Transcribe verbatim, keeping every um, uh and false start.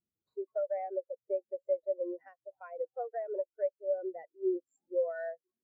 program is a big decision, and you have to find a program and a curriculum that meets your